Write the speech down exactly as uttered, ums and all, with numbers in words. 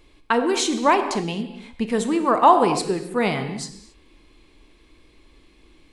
I wish you'd write to me, because we were always good friends.